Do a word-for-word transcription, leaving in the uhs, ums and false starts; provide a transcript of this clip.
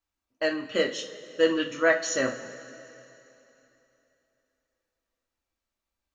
and pitch than the direct sample.